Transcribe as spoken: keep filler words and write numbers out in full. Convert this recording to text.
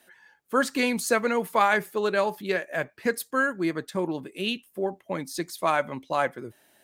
First game, seven oh five, Philadelphia at Pittsburgh. We have a total of eight, four point six five implied for the